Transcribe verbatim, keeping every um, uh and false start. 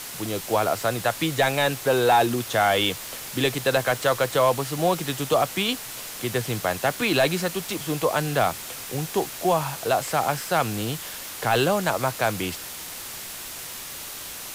punya kuah laksa ni, tapi jangan terlalu cair. Bila kita dah kacau-kacau apa semua, kita tutup api, kita simpan. Tapi lagi satu tips untuk anda, untuk kuah laksa asam ni, kalau nak makan base